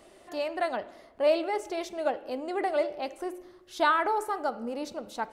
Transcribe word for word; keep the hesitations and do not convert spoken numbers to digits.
കേന്ദ്രങ്ങൾ, റെയിൽവേ സ്റ്റേഷനുകൾ എന്നിവിടങ്ങളിൽ എക്സൈസ് ഷാഡോ സംഘം നിരീക്ഷണം ശക്തി